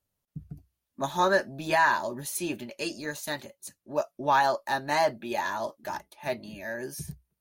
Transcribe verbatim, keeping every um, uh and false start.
Mohamed Bial received an eight-year sentence, while Ahmed Bial got ten years.